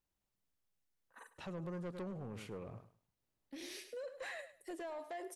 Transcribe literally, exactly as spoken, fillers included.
它总不能叫东红柿了。它叫番